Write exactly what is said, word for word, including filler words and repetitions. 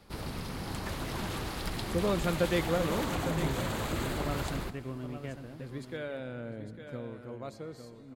Escolta, en Santa Tecla, no? Santa Tecla. Parlar de Santa Tecla una miqueta. Has vist que, que, el, que el Bassas